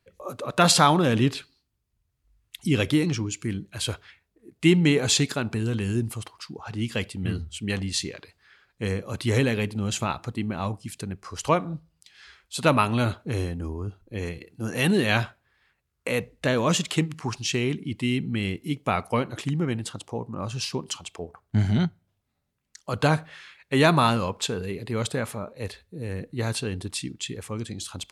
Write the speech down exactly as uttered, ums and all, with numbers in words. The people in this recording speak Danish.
Og, og der savner jeg lidt i regeringsudspil. Altså, det med at sikre en bedre ladeinfrastruktur har de ikke rigtig med, mm. som jeg lige ser det. Øh, og de har heller ikke rigtig noget svar på det med afgifterne på strømmen. Så der mangler øh, noget. Øh, noget andet er, at der er jo også et kæmpe potentiale i det med ikke bare grøn og klimavenlig transport, men også sund transport. Mm-hmm. Og der er jeg meget optaget af, og det er også derfor, at øh, jeg har taget initiativ til, at Folketingets transport